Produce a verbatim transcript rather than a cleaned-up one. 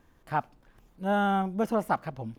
ครับเบอร์โทรศัพท์ครับผม